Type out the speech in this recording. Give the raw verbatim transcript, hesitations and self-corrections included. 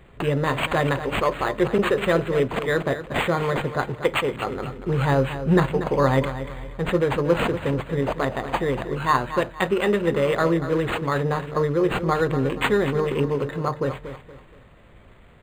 B M S, dimethyl sulfide. They're things that sound really obscure, but astronomers have gotten fixated on them. We have methyl chloride, and so there's a list of things produced by bacteria that we have. But at the end of the day, are we really smart enough? Are we really smarter than nature and really able to come up with